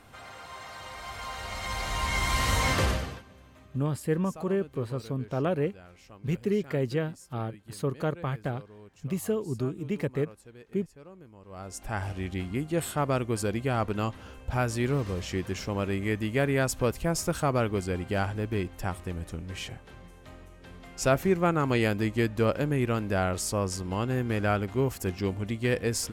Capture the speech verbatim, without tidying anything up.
ᱱᱚᱣᱟ ᱥᱮᱨᱢᱟ ᱠᱚᱨᱮ ᱯᱨᱚᱥᱟᱥᱚᱱ ᱛᱟᱞᱟᱨᱮ ᱵᱷᱤᱛᱨᱤ ᱠᱟᱹᱭᱡᱟᱹ ᱟᱨ ᱥᱚᱨᱠᱟᱨ ᱯᱟᱦᱴᱟ দিশা উদᱩᱜ ᱤᱫᱤ ᱠᱟᱛᱮᱫ احترام ما رو از تحریریه خبرگزاری ابنا پذیرا باشید. شماره دیگری از پادکست خبرگزاری اهل بیت تقدیمتون میشه. سفیر و نماینده دائم ایران در سازمان ملل گفت جمهوری اسلامی